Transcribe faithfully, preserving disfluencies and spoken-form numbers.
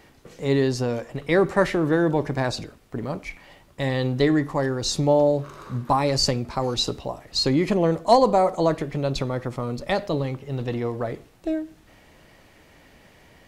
It is a, an air pressure variable capacitor, pretty much, and they require a small biasing power supply. So you can learn all about electric condenser microphones at the link in the video right there.